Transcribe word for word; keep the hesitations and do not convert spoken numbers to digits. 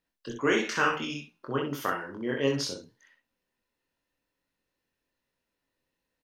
The Grey County Wind Farm near Ensign